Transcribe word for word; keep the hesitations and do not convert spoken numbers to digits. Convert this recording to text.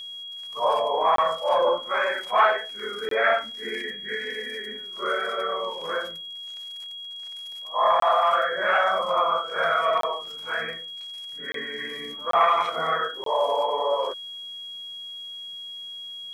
Though our foes may fight to the end, T Gs will win. I am a Delta saint, means honor, glory.